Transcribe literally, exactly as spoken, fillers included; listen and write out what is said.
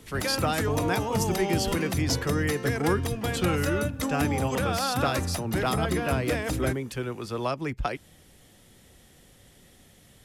Stable, and that was the biggest win of his career. The Group two Damien Oliver Stakes on Derby Day at Flemington. It was a lovely pace.